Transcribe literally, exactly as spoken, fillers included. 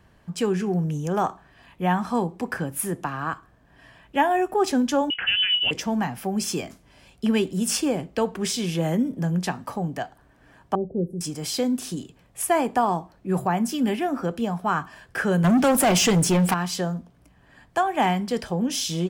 就入迷了，然后不可自拔。然而过程中也充满风险，因为一切都不是人能掌控的，包括自己的身体、赛道与环境的任何变化可能都在瞬间发生。当然，这同时